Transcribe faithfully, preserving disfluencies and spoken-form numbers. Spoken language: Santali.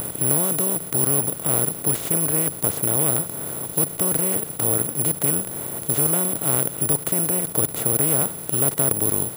ᱱᱚᱣᱟ ᱫᱚ ᱯᱩᱨᱩᱵ ᱟᱨ ᱯᱚᱥᱪᱤᱢ ᱨᱮ ᱯᱟᱥᱱᱟᱣᱟ, ᱩᱛᱛᱚᱨ ᱨᱮ ᱛᱷᱚᱨ ᱜᱤᱛᱤᱞ ᱡᱚᱞᱟᱝ ᱟᱨ ᱫᱚᱠᱠᱷᱤᱱ ᱨᱮ ᱠᱚᱪᱪᱷᱚ ᱨᱮᱭᱟᱜ ᱞᱟᱛᱟᱨ ᱵᱩᱨᱩ।